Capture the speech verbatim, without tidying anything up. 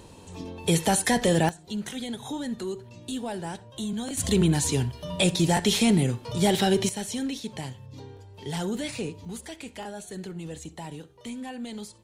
Estas cátedras incluyen juventud, igualdad y no discriminación, equidad y género y alfabetización digital. La U D G busca que cada centro universitario tenga al menos